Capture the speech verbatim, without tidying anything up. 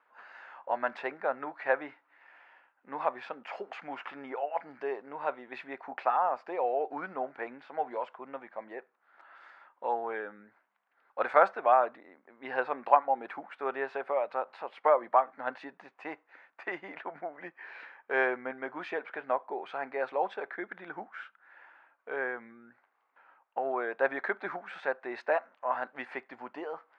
Og man tænker, nu kan vi, nu har vi sådan trosmusklen i orden. Det, nu har vi, hvis vi kunne klare os derovre uden nogen penge, så må vi også kunne, når vi kommer hjem. Og, øh, og det første var, at vi havde sådan en drøm om et hus. Det var det, jeg sagde før. Så, så spørger vi banken, og han siger, det, det, det er helt umuligt. Øh, men med Guds hjælp skal det nok gå. Så han gav os lov til at købe et lille hus. Øh, og øh, da vi har købt det hus og sat det i stand, og han, vi fik det vurderet,